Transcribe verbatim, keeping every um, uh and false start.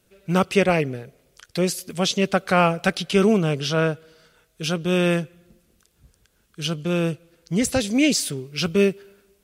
napierajmy. To jest właśnie taka, taki kierunek, że żeby, żeby nie stać w miejscu, żeby